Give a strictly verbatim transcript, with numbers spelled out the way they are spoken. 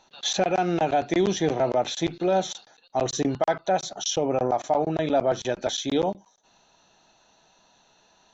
Seran negatius i irreversibles els impactes sobre la fauna i la vegetació.